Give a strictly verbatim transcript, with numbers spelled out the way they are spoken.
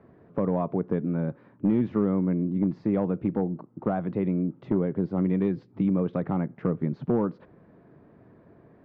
photo op with it in the newsroom, and you can see all the people gravitating to it because, I mean, it is the most iconic trophy in sports.